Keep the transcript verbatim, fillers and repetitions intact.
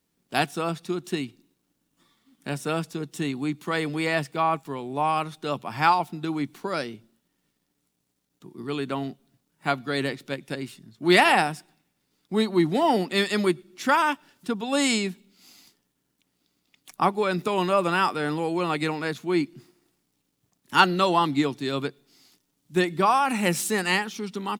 That's us to a T. That's us to a T. We pray and we ask God for a lot of stuff. But how often do we pray, but we really don't have great expectations? We ask, we, we won't, and, and we try to believe. I'll go ahead and throw another one out there, and Lord willing, I get on next week. I know I'm guilty of it. That God has sent answers to my